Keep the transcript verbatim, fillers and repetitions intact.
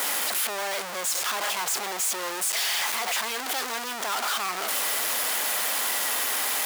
for this podcast mini-series at triumphant learning dot com.